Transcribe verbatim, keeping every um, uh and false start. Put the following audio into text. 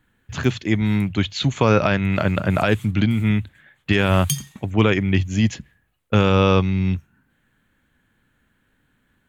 trifft eben durch Zufall einen, einen, einen alten Blinden, der, obwohl er eben nicht sieht, ähm,